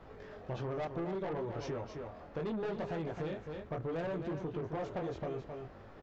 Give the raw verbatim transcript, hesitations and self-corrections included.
la seguretat pública o l'educació. Tenim molta feina a fer per poder garantir un futur pròsper i